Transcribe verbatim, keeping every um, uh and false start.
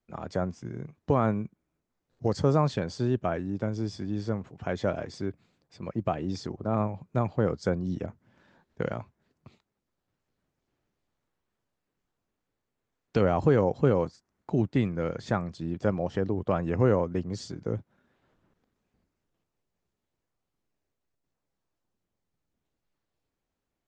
啊，这样子，不然我车上显示一百一，但是实际政府拍下来是什么一百一十五，那那会有争议啊，对啊，对啊，会有会有固定的相机，在某些路段也会有临时的，